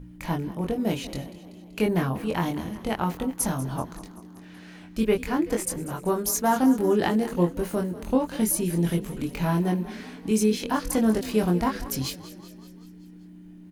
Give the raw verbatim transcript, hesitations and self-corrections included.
kann oder möchte, genau wie einer, der auf dem Zaun hockt. Die bekanntesten Mugwumps waren wohl eine Gruppe von progressiven Republikanern, die sich achtzehnhundertvierundachtzig